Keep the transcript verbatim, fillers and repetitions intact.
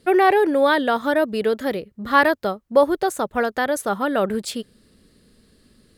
କରୋନାର ନୂଆ ଲହର ବିରୋଧରେ ଭାରତ ବହୁତ ସଫଳତାର ସହ ଲଢୁଛି ।